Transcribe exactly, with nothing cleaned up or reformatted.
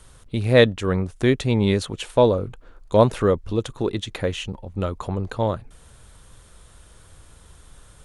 He had, during the thirteen years which followed, gone through a political education of no common kind.